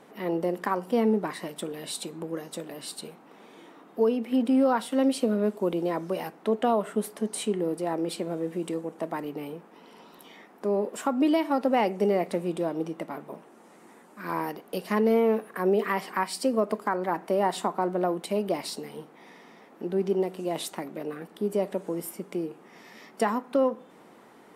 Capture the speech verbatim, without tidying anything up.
And then কালকে আমি বাসায় চলে আসছি, বগুড়া চলে আসছি। ওই ভিডিও আসলে আমি সেভাবে করিনি, আব্বু এতটা অসুস্থ ছিল যে আমি সেভাবে ভিডিও করতে পারি নাই। তো সব মিলে হয়তো বা একদিনের একটা ভিডিও আমি দিতে পারবো। আর এখানে আমি আসছি গতকাল রাতে, আর সকালবেলা উঠে গ্যাস নাই, দুই দিন নাকি গ্যাস থাকবে না, কি যে একটা পরিস্থিতি। যা হোক, তো